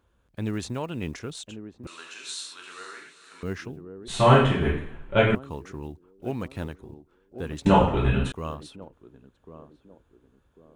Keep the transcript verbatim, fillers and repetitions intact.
And there is not an interest, and there is religious, literary, commercial, scientific, agricultural, or mechanical, that is not within its grasp.